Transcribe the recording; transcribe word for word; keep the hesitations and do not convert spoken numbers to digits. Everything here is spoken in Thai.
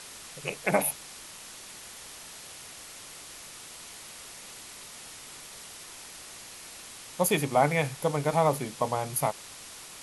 ก็สี่สิบล้านไงก็มันก็เท่ากับสี่ประมาณสาม